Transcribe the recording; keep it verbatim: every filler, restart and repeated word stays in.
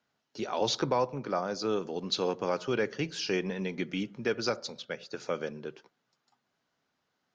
Die ausgebauten Gleise wurden zur Reparatur der Kriegsschäden in den Gebieten der Besatzungsmächte verwendet.